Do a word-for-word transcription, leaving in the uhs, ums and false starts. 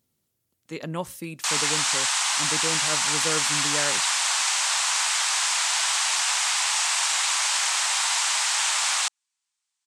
the, enough feed for the winter, and they don't have reserves in the yard.